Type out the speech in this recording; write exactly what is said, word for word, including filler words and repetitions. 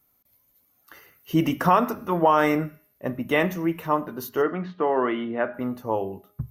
He decanted the wine and began to recount the disturbing story he had been told.